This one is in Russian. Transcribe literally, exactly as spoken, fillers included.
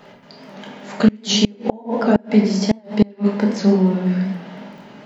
включи окко пятьдесят первых поцелуев.